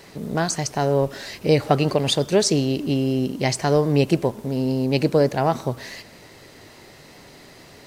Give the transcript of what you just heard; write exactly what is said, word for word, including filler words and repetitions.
Más ha estado eh, Joaquín con nosotros y, y, y ha estado mi equipo, mi, mi equipo de trabajo.